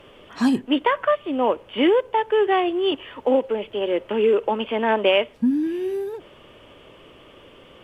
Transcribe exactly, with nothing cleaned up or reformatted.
はい、三鷹市の住宅街にオープンしているというお店なんです。うーん